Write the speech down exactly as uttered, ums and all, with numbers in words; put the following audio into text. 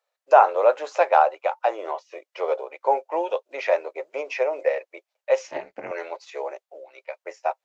dando la giusta carica ai nostri giocatori. Concludo dicendo che vincere un derby è sempre un'emozione unica. Questa